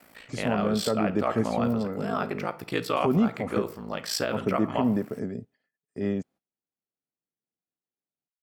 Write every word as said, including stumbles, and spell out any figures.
Qui and I was, I talked to my wife, I was like, well, I could drop the kids off, and I could go from like seven, drop them off. Et